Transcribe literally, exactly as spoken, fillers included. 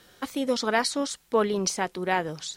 Ácidos grasos poliinsaturados.